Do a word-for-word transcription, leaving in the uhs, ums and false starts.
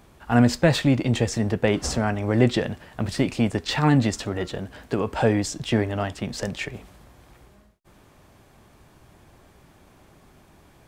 And I'm especially interested in debates surrounding religion, and particularly the challenges to religion that were posed during the nineteenth century.